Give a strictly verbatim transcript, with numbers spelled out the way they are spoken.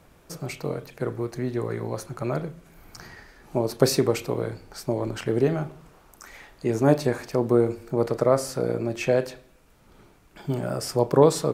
Что теперь будет видео и у вас на канале. Вот, спасибо, что вы снова нашли время. И знаете, я хотел бы в этот раз начать с вопроса,